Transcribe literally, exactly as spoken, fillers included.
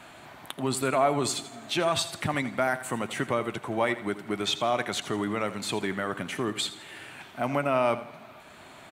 was that I was just coming back from a trip over to Kuwait with, with the Spartacus crew. We went over and saw the American troops. And when a